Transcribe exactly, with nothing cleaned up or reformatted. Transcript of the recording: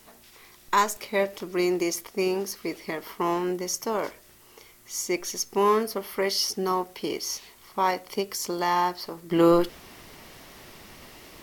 Ask her to bring these things with her from the store. Six spoons of fresh snow peas, five thick slabs of blue